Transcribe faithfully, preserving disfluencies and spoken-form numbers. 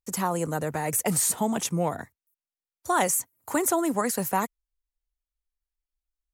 Italian leather bags, and so much more. Plus, Quince only works with factories.